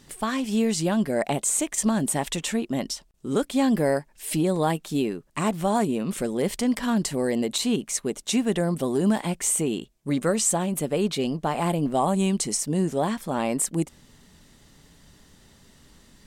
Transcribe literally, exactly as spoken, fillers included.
Five years younger at six months after treatment. Look younger, feel like you. Add volume for lift and contour in the cheeks with Juvederm Voluma X C. Reverse signs of aging by adding volume to smooth laugh lines with